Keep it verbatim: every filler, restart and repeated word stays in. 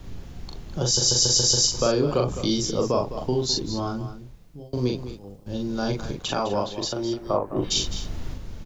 As biographies about Koh Sik Wan, Wong Meng Voon and Lai Kew Chai was recently published.